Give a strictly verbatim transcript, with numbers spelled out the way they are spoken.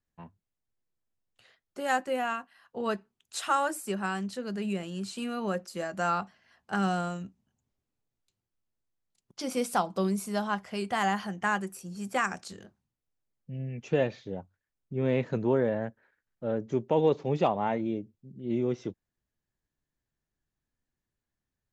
嗯对呀，对呀，我超喜欢这个的原因是因为我觉得，嗯、这些小东西的话可以带来很大的情绪价值。嗯，确实，因为很多人，呃，就包括从小嘛，也也有喜